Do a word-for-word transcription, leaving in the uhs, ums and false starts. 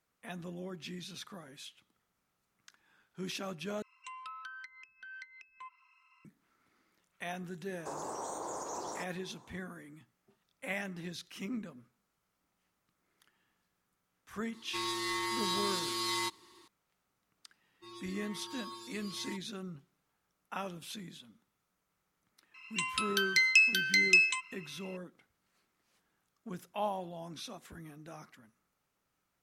and the Lord Jesus Christ, who shall judge and the dead at his appearing and his kingdom. Preach the word. Be instant, in season, out of season. Reprove, rebuke, exhort with all long suffering and doctrine.